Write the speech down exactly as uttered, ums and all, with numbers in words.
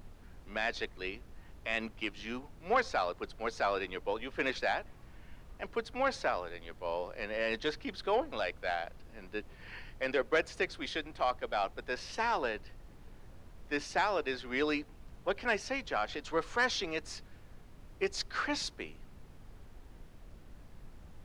magically and gives you more salad, puts more salad in your bowl. You finish that and puts more salad in your bowl, and, and it just keeps going like that. And the, and their breadsticks we shouldn't talk about, but the salad, this salad is really, what can I say, Josh? It's refreshing, it's, it's crispy.